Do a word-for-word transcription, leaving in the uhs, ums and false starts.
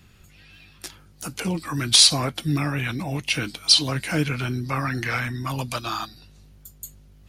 The pilgrimage site Marian Orchard is located in Barangay Malabanan.